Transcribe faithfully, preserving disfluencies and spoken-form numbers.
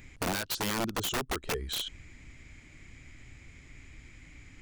And that's the end of the Soper case.